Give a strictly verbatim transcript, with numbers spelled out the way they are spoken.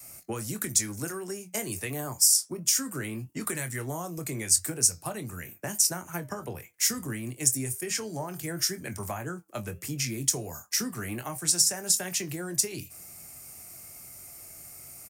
Well, you could do literally anything else. With TruGreen, you could have your lawn looking as good as a putting green. That's not hyperbole. TruGreen is the official lawn care treatment provider of the P G A Tour. TruGreen offers a satisfaction guarantee.